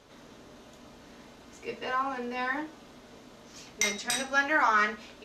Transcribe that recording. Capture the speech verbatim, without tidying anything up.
Just get that all in there. And then turn the blender on.